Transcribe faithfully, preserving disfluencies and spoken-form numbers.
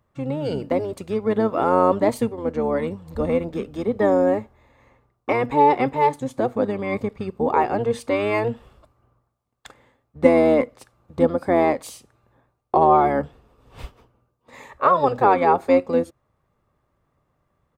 you need. They need to get rid of um that supermajority. Go ahead and get get it done, and pass and pass this stuff for the American people. I understand that Democrats are, I don't want to call y'all feckless.